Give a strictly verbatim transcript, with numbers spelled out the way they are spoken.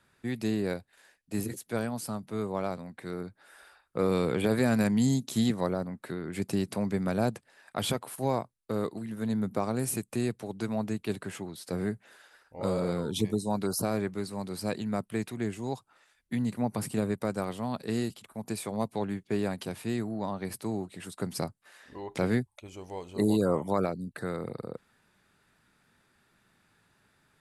eu des euh, des expériences un peu voilà donc euh, euh, j'avais un ami qui voilà donc euh, j'étais tombé malade. À chaque fois euh, où il venait me parler, c'était pour demander quelque chose. T'as vu? Ouais, Euh, ok. j'ai besoin de ça, j'ai besoin de ça. Il m'appelait tous les jours uniquement parce qu'il n'avait pas d'argent et qu'il comptait sur moi pour lui payer un café ou un resto ou quelque chose comme ça. Ok, T'as vu? ok, je vois, je vois Et euh, carrément. voilà donc euh,